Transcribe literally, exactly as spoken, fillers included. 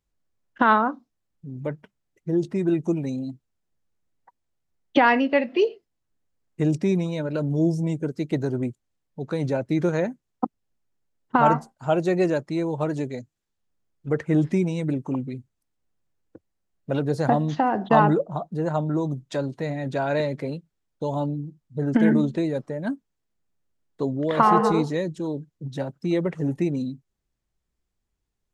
हाँ। बट हिलती बिल्कुल नहीं है। क्या नहीं करती? हिलती नहीं है मतलब मूव नहीं करती किधर भी। वो कहीं जाती तो है, हर हाँ। हर जगह जाती है वो, हर जगह। बट हिलती नहीं है बिल्कुल भी। मतलब जैसे हम अच्छा हम जा। लो- हाँ, जैसे हम लोग चलते हैं, जा रहे हैं कहीं, तो हम हिलते हम्म। डुलते ही जाते हैं ना। तो वो ऐसी हाँ हाँ। चीज है जो जाती है बट हिलती नहीं है।